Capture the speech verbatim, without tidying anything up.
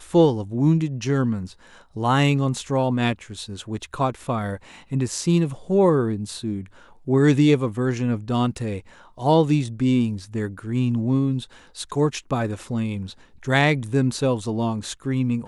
full of wounded Germans lying on straw mattresses which caught fire, and a scene of horror ensued, worthy of a version of Dante. All these beings, their green wounds scorched by the flames, dragged themselves along screaming